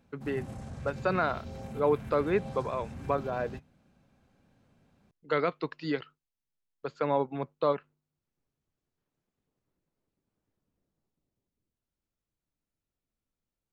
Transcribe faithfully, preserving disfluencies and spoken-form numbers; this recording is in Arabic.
في البيت، بس انا لو اضطريت ببقى بره عادي. جربته كتير بس لما ببقى مضطر.